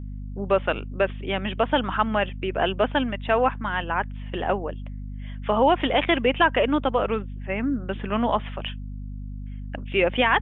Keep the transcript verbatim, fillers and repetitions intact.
وبصل بس، يعني مش بصل محمر، بيبقى البصل متشوح مع العدس في الاول، فهو في الاخر بيطلع كأنه طبق رز، فاهم؟ بس لونه اصفر. في في عدس